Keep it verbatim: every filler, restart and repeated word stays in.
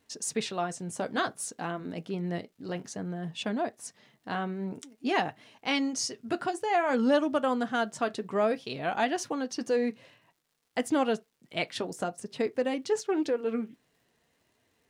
specialise in soap nuts. Um, again, the link's in the show notes. Um, yeah, and because they are a little bit on the hard side to grow here, I just wanted to do, it's not an actual substitute, but I just want to do a little